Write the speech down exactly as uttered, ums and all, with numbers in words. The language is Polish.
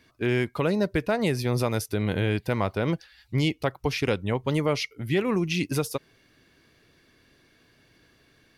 Kolejne pytanie związane z tym tematem, nie tak pośrednio, ponieważ wielu ludzi zastanawia